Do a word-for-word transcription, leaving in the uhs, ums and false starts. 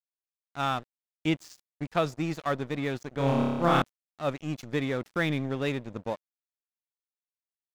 Um, it's because these are the videos that go in front of each video training related to the book.